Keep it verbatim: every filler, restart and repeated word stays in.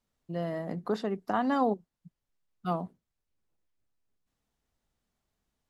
ال- الكشري بتاعنا و... اه